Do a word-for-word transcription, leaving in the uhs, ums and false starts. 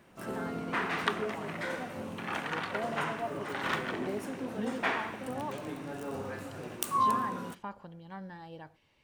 Già anni fa, quando mia nonna era